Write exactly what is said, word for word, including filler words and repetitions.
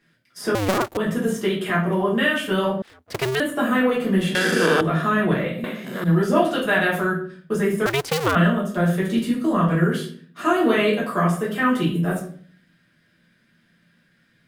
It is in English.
So York went to the state capital of Nashville to convince the highway commissioner to build a highway. And the result of that effort was a thirty-two mile, that's about fifty-two kilometers, highway across the county. That's